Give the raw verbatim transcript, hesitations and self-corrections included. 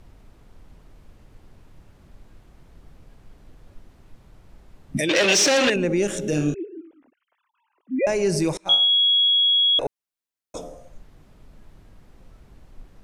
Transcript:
الإنسان اللي بيخدم جايز يحقق